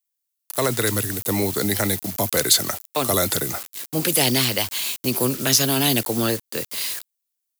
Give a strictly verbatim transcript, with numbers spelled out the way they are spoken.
kalenterimerkinnät ja muut on ihan niin kuin paperisena on. Kalenterina. Mun pitää nähdä, niin kuin mä sanon aina, kun mulle